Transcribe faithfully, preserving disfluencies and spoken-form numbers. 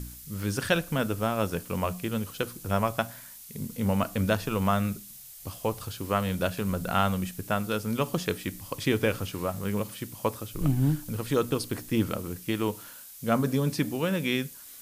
וזה חלק מהדבר הזה, כלומר, כאילו אני חושב, אתה אמרת, אם עמדה של אומן פחות חשובה מעמדה של מדען או משפטן, אז אני לא חושב שהיא, פח, שהיא יותר חשובה, אני גם לא חושב שהיא פחות חשובה, mm-hmm. אני חושב שהיא עוד פרספקטיבה, וכאילו, גם בדיון ציבורי נגיד,